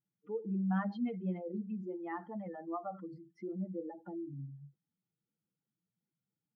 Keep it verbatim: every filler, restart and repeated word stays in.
L'immagine viene ridisegnata nella nuova posizione della pallina.